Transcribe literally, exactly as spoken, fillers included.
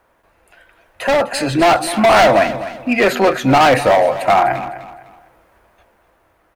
Tux is not smiling, he just looks nice all the time.